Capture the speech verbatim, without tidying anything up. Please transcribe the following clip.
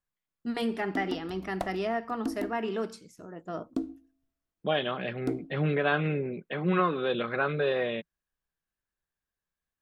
Me encantaría, me encantaría conocer Bariloche, sobre todo. Bueno, es un, es un gran, es uno de los grandes